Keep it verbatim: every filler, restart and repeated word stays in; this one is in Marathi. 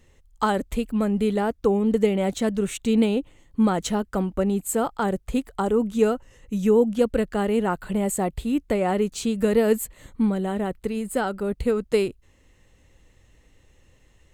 आर्थिक मंदीला तोंड देण्याच्या दृष्टीने माझ्या कंपनीचं आर्थिक आरोग्य योग्य प्रकारे राखण्यासाठी तयारीची गरज मला रात्री जागं ठेवते.